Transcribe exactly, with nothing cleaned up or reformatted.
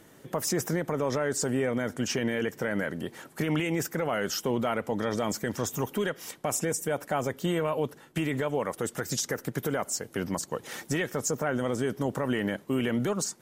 По всей стране продолжаются веерные отключения электроэнергии. В Кремле не скрывают, что удары по гражданской инфраструктуре – последствия отказа Киева от переговоров, то есть практически от капитуляции перед Москвой. Директор Центрального разведывательного управления Уильям Бернс